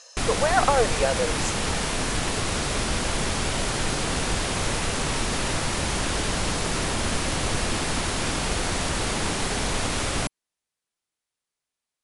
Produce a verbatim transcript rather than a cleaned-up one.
But where are the others?